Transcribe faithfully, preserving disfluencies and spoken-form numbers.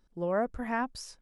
Laura, perhaps?